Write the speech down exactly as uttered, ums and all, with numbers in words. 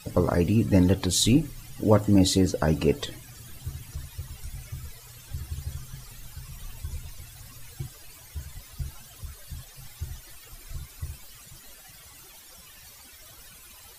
Apple I D. Then let us see what message I get.